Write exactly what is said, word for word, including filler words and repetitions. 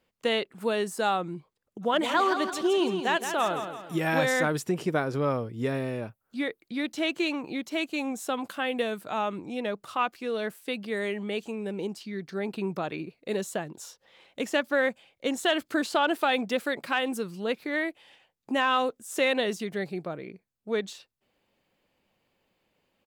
that was um, One, One Hell of a Team, team. That, that song. song. Yes, I was thinking that as well. Yeah, yeah, yeah. You're you're taking you're taking some kind of um, you know, popular figure and making them into your drinking buddy in a sense. Except for instead of personifying different kinds of liquor, now Santa is your drinking buddy, which